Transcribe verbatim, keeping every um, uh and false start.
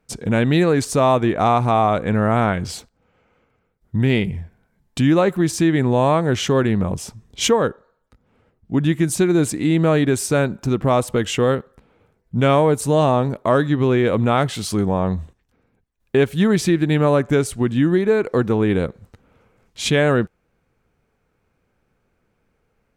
and I immediately saw the aha in her eyes. Me. Do you like receiving long or short emails? Short. Would you consider this email you just sent to the prospect short? No, it's long, arguably obnoxiously long. If you received an email like this, would you read it or delete it? Shannon replied,